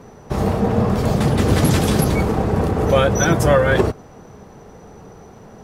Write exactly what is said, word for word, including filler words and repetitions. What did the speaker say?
But that's all right.